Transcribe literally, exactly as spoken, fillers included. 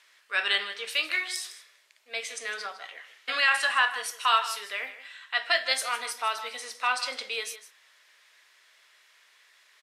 Rub it in with your fingers. It makes his nose all better. And we also have this paw soother. I put this on his paws because his paws tend to be as